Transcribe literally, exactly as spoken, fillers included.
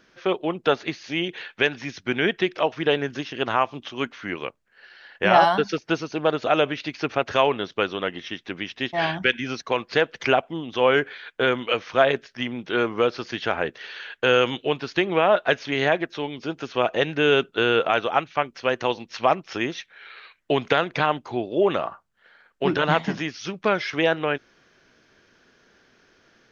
und dass ich sie, wenn sie es benötigt, auch wieder in den sicheren Hafen zurückführe. Ja, das Ja, ist, das ist immer das Allerwichtigste. Vertrauen ist bei so einer Geschichte wichtig. ja, Wenn dieses Konzept klappen soll, ähm, äh, freiheitsliebend äh, versus Sicherheit. Ähm, und das Ding war, als wir hergezogen sind, das war Ende, äh, also Anfang zwanzig zwanzig, und dann kam Corona. Und ui. dann hatte sie es super schwer, einen neuen